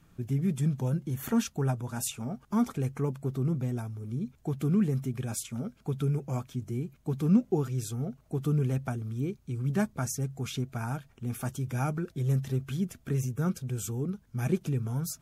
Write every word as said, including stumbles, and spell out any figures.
Le début d'une bonne et franche collaboration entre les clubs Cotonou Belle Harmonie, Cotonou L'Intégration, Cotonou Orchidée, Cotonou Horizon, Cotonou Les Palmiers et Wydad Passek coché par l'infatigable et l'intrépide présidente de zone, Marie Clémence,